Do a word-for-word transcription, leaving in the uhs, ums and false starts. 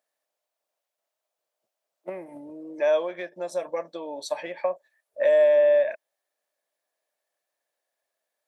إمم، ده وجهة نظر برضه صحيحة. آآ